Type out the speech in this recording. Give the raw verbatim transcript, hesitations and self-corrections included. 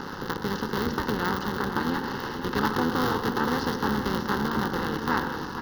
Partido Socialista, Ciudadanos en campaña y que más pronto que tarde se están empezando a materializar.